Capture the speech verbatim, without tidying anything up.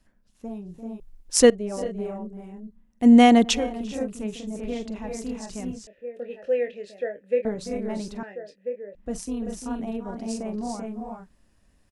"Thing," said the old man, and then a choking sensation appeared to have seized him, for he cleared his throat vigorously many times, but seemed unable to say more.